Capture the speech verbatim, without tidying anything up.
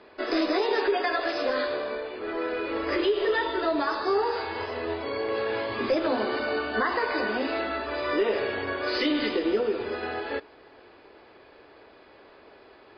誰がくれたのかしら。クリスマスの魔法。でもまさかね。ねえ、信じてみようよ。